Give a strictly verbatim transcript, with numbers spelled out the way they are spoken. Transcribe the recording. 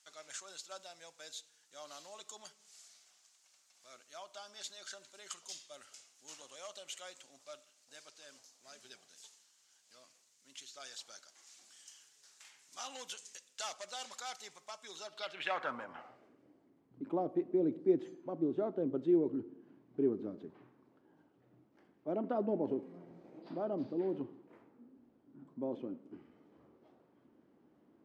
Tā kā mēs šodien strādājam jau pēc jaunā nolikuma par jautājumu iesniegšanu priekšlikumu, par uzdoto jautājumu skaitu un par debatēm, laiku debatēs. Jo viņš ir stājies spēkā. Man lūdzu, tā, par darba kārtību, par papildus darba kārtības jautājumiem. Ir klāt pielikt pieci papildus jautājumi par dzīvokļu privatizāciju. Varam tādu nobalsot? Varam, tā lūdzu. Balsojam.